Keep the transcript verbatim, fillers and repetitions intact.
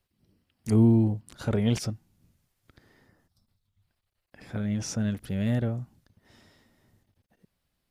Uh, Harry Nilsson. Harry Nilsson el primero.